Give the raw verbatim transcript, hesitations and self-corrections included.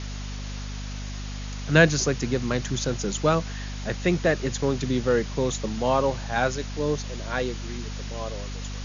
And I'd just like to give my two cents as well. I think that it's going to be very close. The model has it close, and I agree with the model on this one.